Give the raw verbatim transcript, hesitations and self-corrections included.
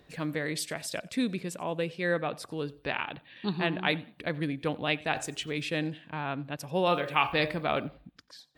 become very stressed out too, because all they hear about school is bad. Mm-hmm. And I, I really don't like that situation. Um, that's a whole other topic about